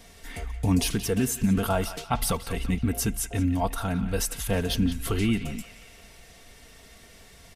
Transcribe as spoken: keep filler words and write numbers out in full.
und Spezialisten im Bereich Absaugtechnik mit Sitz im nordrhein-westfälischen Vreden.